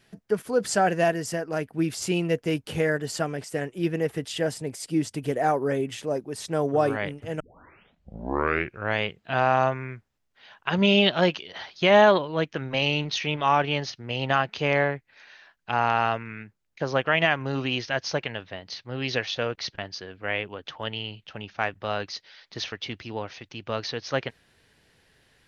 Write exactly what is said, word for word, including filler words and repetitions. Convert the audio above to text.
the flip side of that is that, like, we've seen that they care to some extent, even if it's just an excuse to get outraged, like with Snow White right. and, and right, right. Um, I mean, like, yeah, like the mainstream audience may not care, um, because like right now, movies that's like an event. Movies are so expensive, right? What, twenty, twenty-five bucks just for two people, or fifty bucks? So it's like an